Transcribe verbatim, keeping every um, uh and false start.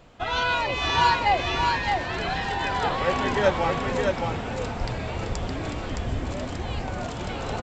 Good one, good one.